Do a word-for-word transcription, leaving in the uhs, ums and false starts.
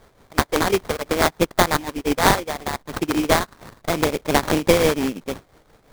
adicional y sobre todo afecta a la movilidad y a la accesibilidad eh, de, de la gente de, de